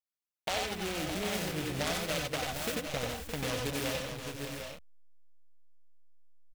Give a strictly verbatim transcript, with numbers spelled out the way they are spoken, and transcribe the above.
all you're really doing is wind up that sync point from our video.